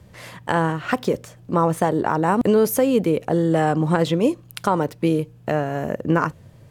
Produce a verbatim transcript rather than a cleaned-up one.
حكيت مع وسائل الإعلام إنه السيدة المهاجمة قامت بنعت